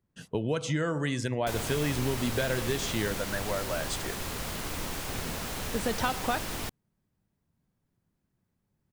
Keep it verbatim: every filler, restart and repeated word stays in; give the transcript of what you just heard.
But what's your reason why the Phillies will be better this year than they were last year? It's a tough question.